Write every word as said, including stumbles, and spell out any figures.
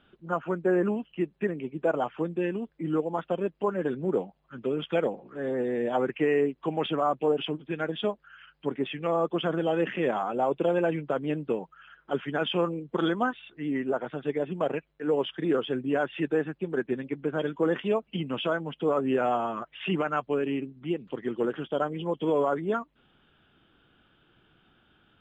una fuente de luz, que tienen que quitar la fuente de luz y luego más tarde poner el muro. Entonces, claro, eh, a ver qué, cómo se va a poder solucionar eso, porque si una cosa es de la D G A, la otra del ayuntamiento, al final son problemas y la casa se queda sin barrer. Los críos el día siete de septiembre tienen que empezar el colegio y no sabemos todavía si van a poder ir bien, porque el colegio está ahora mismo todavía